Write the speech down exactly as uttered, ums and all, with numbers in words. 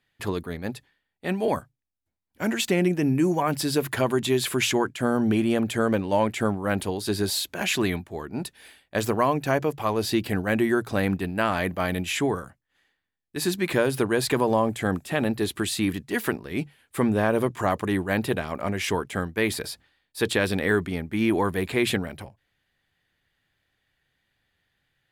agreement, and more. Understanding the nuances of coverages for short-term, medium-term, and long-term rentals is especially important, as the wrong type of policy can render your claim denied by an insurer. This is because the risk of a long-term tenant is perceived differently from that of a property rented out on a short-term basis, such as an Airbnb or vacation rental.